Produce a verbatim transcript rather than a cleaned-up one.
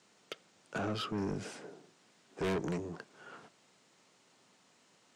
As with the opening